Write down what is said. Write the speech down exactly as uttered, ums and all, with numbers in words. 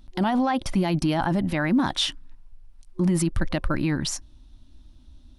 and I liked the idea of it very much. Lizzie pricked up her ears.